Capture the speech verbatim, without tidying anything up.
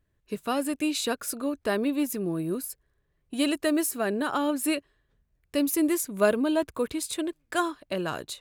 حفاظتی شخص گوٚو تمہ وز مویوٗس ییٚلہ تٔمس ونٛنہٕ آو ز تٔمۍ سٕنٛدس ورمہٕ لد کوٹھس چھنہٕ کانٛہہ علاج۔